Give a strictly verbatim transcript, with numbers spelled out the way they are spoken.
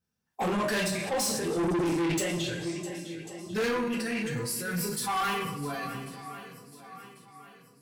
are not going to be possible or will be really dangerous. They will be dangerous. There is a time when